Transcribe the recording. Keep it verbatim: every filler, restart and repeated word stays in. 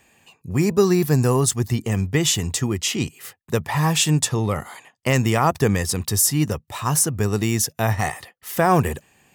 We believe in those with the ambition to achieve, the passion to learn, and the optimism to see the possibilities ahead. Founded